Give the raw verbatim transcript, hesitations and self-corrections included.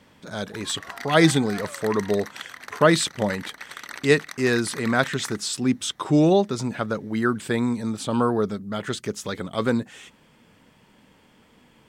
at a surprisingly affordable price point. It is a mattress that sleeps cool, doesn't have that weird thing in the summer where the mattress gets like an oven.